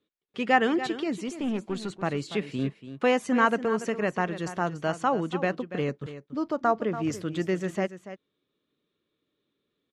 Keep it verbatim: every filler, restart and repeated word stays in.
que garante que existem recursos para este fim, foi assinada pelo secretário de Estado da Saúde, Beto Preto. Do total previsto de dezessete